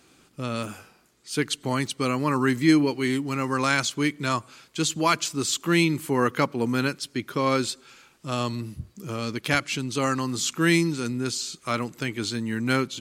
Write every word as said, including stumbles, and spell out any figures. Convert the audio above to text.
uh, six points, but I want to review what we went over last week. Now, just watch the screen for a couple of minutes because um, uh, the captions aren't on the screens, and this, I don't think, is in your notes.